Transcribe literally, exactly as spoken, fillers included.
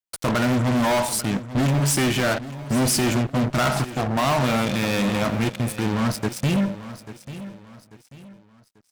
trabalhando em home office, mesmo que seja, não seja um contrato formal, é, é meio que um freelancer assim?